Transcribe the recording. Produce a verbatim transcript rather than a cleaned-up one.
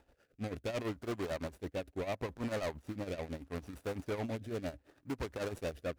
Mortarul trebuie amestecat cu apă până la obținerea unei consistențe omogene, după care se așteaptă